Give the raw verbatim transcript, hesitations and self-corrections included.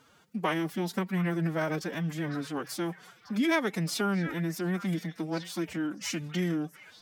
Biofuels Company in Northern Nevada to M G M Resorts. So do you have a concern, and is there anything you think the legislature should do